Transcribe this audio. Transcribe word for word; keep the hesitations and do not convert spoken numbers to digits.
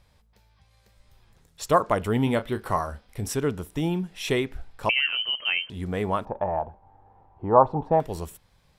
Start by dreaming up your car. Consider the theme, shape, color you may want to add. Here are some samples of